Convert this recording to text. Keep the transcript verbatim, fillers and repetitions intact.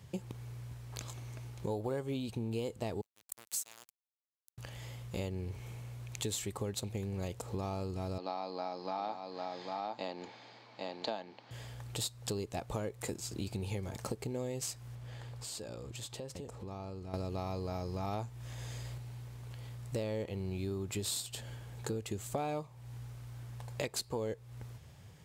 well, whatever you can get that will sound, and just record something like la la la la la la la la and and done. Just delete that part because you can hear my clicking noise. So just test it, la la la la la la there, and you just go to File, Export,